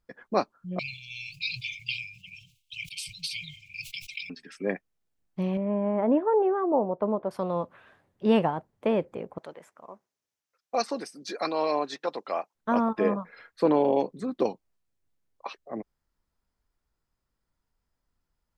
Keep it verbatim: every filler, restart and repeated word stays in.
まあ、うん、感じですね。えー、日本にはもうもともとその家があってっていうことですか？あ、そうです。じ、あの、実家とかあって、あその、ずっと、ああの、